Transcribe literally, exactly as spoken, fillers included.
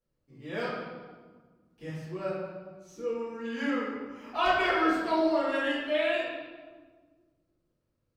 Yep. Guess what? So are you. I've never stolen anything.